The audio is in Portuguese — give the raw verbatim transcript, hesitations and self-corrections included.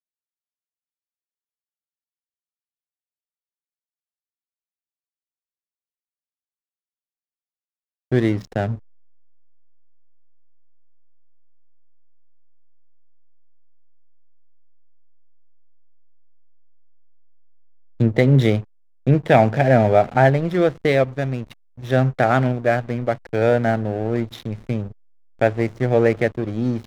Turista. Entendi. Então, caramba, além de você, obviamente, jantar num lugar bem bacana à noite, enfim, fazer esse rolê que é turístico